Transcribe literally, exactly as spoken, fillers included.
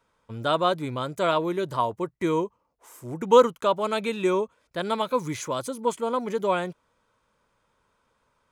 अहमदाबाद विमानतळावयल्यो धांवपट्ट्यो फूटभर उदकापोंदा गेल्ल्यो तेन्ना म्हाका विश्वासच बसलोना म्हज्या दोळ्यांक.